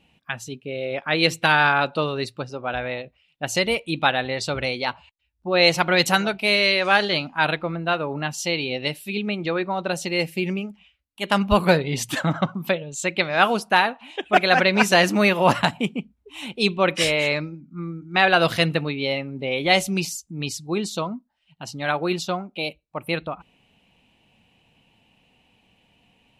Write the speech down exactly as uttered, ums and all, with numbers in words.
Así que ahí está todo dispuesto para ver la serie y para leer sobre ella. Pues aprovechando que Valen ha recomendado una serie de filming, yo voy con otra serie de filming que tampoco he visto, pero sé que me va a gustar porque la premisa es muy guay y porque me ha hablado gente muy bien de ella. Es Miss, Miss Wilson, la señora Wilson, que, por cierto,